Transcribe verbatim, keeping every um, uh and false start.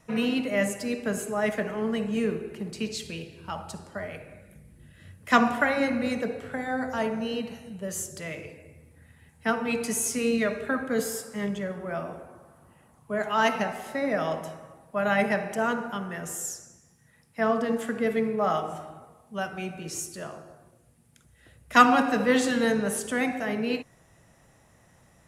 Need as deep as life, and only you can teach me how to pray. Come pray in me the prayer I need this day. Help me to see your purpose and your will. Where I have failed, what I have done amiss, held in forgiving love, let me be still. Come with the vision and the strength I need